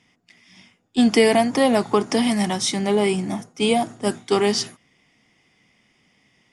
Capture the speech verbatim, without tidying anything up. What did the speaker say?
Integrante de la cuarta generación de la dinastía de actores Wachowski.